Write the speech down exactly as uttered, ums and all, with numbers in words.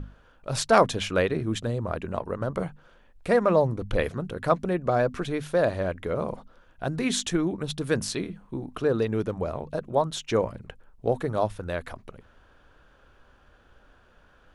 A stoutish lady, whose name I do not remember, came along the pavement, accompanied by a pretty fair-haired girl, and these two, Mister Vincey, who clearly knew them well, at once joined, walking off in their company.